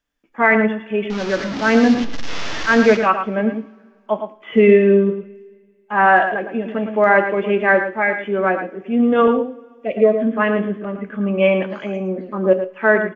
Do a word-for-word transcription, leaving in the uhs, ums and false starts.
prior notification of your consignment and your documents up to uh, like you know twenty-four hours, forty-eight hours prior to your arrival. If you know that your consignment is going to be coming in, in on the third of